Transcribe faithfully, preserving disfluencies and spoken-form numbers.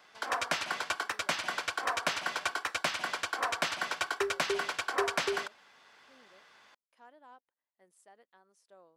Cut it up and set it on the stove.